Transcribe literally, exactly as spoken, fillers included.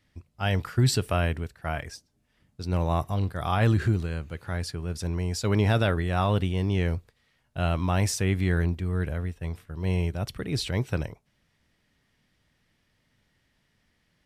I am crucified with Christ. There's no longer I who live, but Christ who lives in me. So when you have that reality in you, uh, my Savior endured everything for me, that's pretty strengthening.